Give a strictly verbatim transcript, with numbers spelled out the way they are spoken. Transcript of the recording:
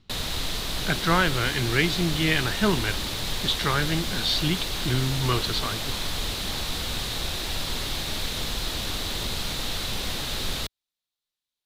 A driver in racing gear and a helmet is driving a sleek blue motorcycle.